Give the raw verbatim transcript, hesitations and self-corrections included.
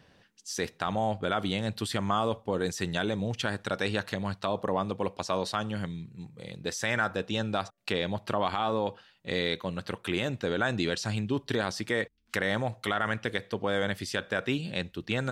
Estamos, ¿verdad?, bien entusiasmados por enseñarle muchas estrategias que hemos estado probando por los pasados años en, en decenas de tiendas que hemos trabajado eh, con nuestros clientes, ¿verdad?, en diversas industrias. Así que creemos claramente que esto puede beneficiarte a ti en tu tienda,